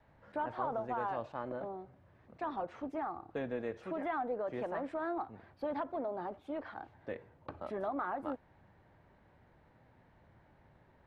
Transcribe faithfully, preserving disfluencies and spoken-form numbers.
抓套的话，这个叫砂呢，嗯，正好出酱。对对对，出酱这个铁门栓了，所以它不能拿锯砍。对，只能麻子。